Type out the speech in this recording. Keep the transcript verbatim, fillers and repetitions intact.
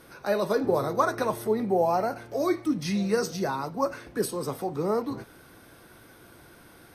Aí ela vai embora. Agora que ela foi embora, oito dias de água, pessoas afogando.